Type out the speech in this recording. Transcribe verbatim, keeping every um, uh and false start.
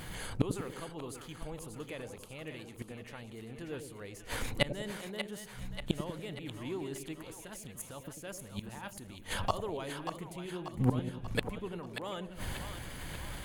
Those are a couple of those key points to look at as a candidate if you're going to try and get into this race. And then, and then just, you know, again, be realistic assessment, self-assessment. You have to be. Otherwise, you're going to continue to run. People are going to run